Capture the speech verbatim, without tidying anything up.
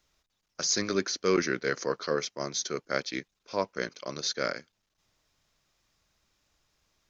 A single exposure therefore corresponds to a patchy "paw print" on the sky.